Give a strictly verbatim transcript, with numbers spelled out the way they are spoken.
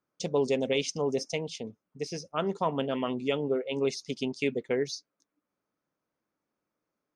notable generational distinction. This is uncommon among younger English-speaking Quebecers.